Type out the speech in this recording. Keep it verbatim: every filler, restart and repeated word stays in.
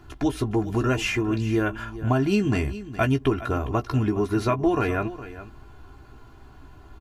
способов выращивания малины, а не только воткнули возле забора и